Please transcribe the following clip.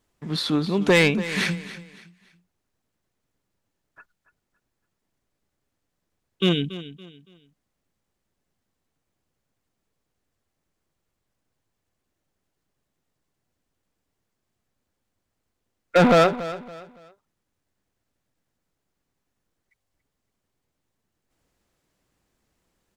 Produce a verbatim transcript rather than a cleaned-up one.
O SUS não tem. Hum. Aham.